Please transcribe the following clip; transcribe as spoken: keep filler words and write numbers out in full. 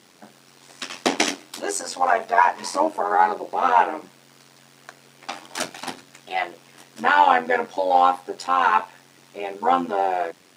This is what I've gotten so far out of the bottom. And now I'm going to pull off the top and run the